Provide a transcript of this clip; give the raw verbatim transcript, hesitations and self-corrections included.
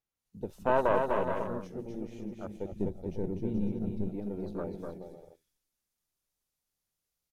The fallout from the French Revolution affected Cherubini until the end of his life.